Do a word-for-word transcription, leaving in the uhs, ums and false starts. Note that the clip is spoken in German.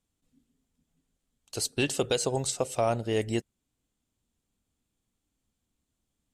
Das Bildverbesserungsverfahren reagiert